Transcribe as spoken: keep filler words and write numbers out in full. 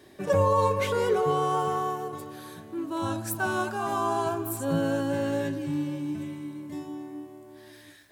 Drum Charlotte, wachst da ganze